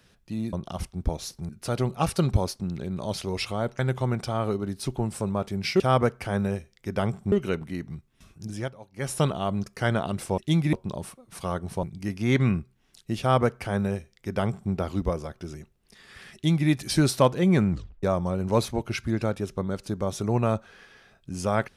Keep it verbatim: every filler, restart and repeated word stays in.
Die von Aftenposten. Zeitung Aftenposten in Oslo schreibt keine Kommentare über die Zukunft von Martin Sjögren. Ich habe keine Gedanken gegeben. Sie hat auch gestern Abend keine Antwort Ingrid auf Fragen von gegeben. Ich habe keine Gedanken darüber, sagte sie. Ingrid Sjöstad Engen, ja mal in Wolfsburg gespielt hat, jetzt beim F C Barcelona, sagt,